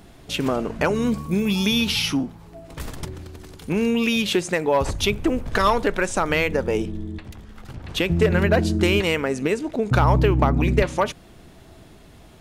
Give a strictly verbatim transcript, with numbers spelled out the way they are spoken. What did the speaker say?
Mano, é um, um lixo. Um lixo esse negócio. Tinha que ter um counter pra essa merda, velho. Tinha que ter, na verdade tem, né? Mas mesmo com counter, o bagulho ainda é forte.